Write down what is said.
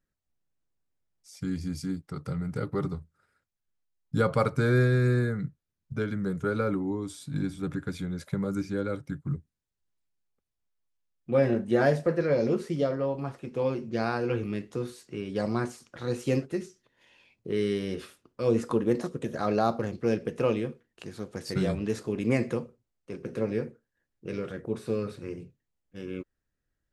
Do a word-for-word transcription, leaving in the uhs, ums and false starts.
Sí, sí, sí, totalmente de acuerdo. Y aparte de- del invento de la luz y de sus aplicaciones, ¿qué más decía el artículo? Bueno, ya después de la luz, sí, ya habló más que todo ya de los inventos eh, ya más recientes eh, o descubrimientos, porque hablaba, por ejemplo, del petróleo, que eso pues sería Sí, un descubrimiento del petróleo, de los recursos eh,